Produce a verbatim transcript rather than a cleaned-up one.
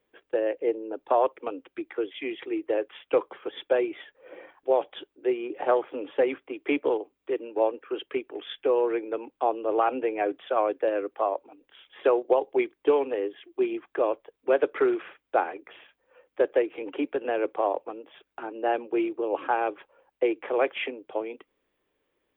they're in an apartment, because usually they're stuck for space. What the health and safety people didn't want was people storing them on the landing outside their apartments. So what we've done is we've got weatherproof bags that they can keep in their apartments, and then we will have a collection point